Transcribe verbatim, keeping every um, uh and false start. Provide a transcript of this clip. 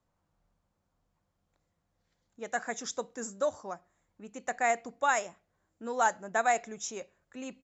я так хочу чтоб ты сдохла ведь ты такая тупая ну ладно давай ключи клип